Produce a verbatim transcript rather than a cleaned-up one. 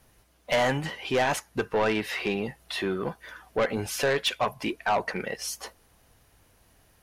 And he asked the boy if he, too, were in search of the alchemist.